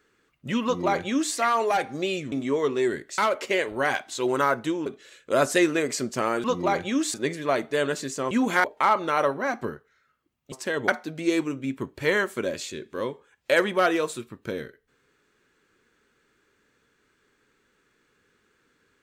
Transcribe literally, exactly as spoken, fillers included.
You look yeah. like, you sound like me in your lyrics. I can't rap, so when I do, when I say lyrics sometimes, you look yeah. like you. Niggas be like, damn, that shit sounds, you have, I'm not a rapper. It's terrible. I have to be able to be prepared for that shit, bro. Everybody else is prepared.